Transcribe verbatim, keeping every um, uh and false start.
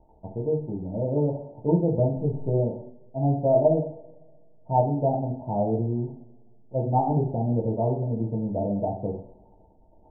for this, you know, it was a bunch of shit, and I felt like having that mentality, like not understanding that there's always going to be something better, and that's okay.